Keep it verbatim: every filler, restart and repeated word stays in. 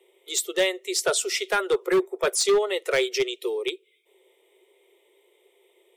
gli studenti sta suscitando preoccupazione tra i genitori